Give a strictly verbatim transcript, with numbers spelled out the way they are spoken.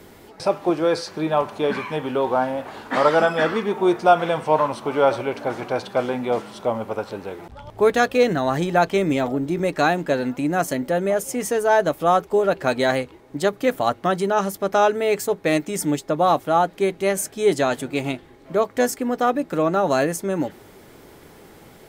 सबको जो है स्क्रीन आउट किया, जितने भी लोग आए हैं, और अगर हमें अभी भी कोई इत्ला मिले हम फ़ौरन उसको जो है आइसोलेट करके टेस्ट कर लेंगे और उसका हमें पता चल जाएगा। कोयटा के नवाही इलाके मियाँगुंडी में कायम करंटीना सेंटर में अस्सी से ज़ायद अफराद को रखा गया है, जबकि फातिमा जिन्ना अस्पताल में एक सौ पैंतीस मुश्तबा अफराद के टेस्ट किए जा चुके हैं। डॉक्टर्स के मुताबिक कोरोना वायरस में